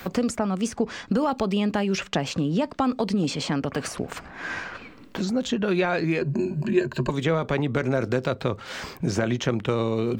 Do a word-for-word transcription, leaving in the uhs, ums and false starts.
o tym stanowisku była podjęta już wcześniej. Jak pan odniesie się do tych słów? To znaczy, no ja, jak to powiedziała pani Bernardeta, to zaliczam to